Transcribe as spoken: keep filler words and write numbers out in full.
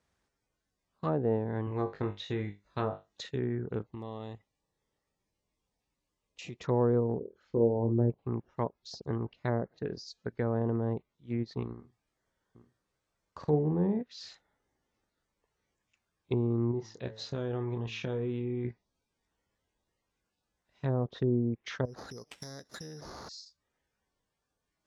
Hi there, and welcome to part two of my tutorial for making props and characters for GoAnimate using Cool Moves. In this episode I'm going to show you how to trace your characters